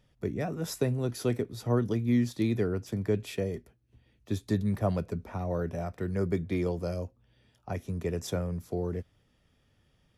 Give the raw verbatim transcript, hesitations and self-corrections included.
But yeah, this thing looks like it was hardly used either. It's in good shape. Just didn't come with the power adapter. No big deal, though. I can get its own for it.